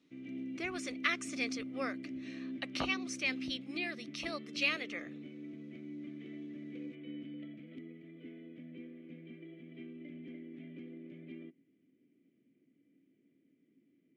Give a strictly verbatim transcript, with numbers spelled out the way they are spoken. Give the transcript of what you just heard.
There was an accident at work. A camel stampede nearly killed the janitor.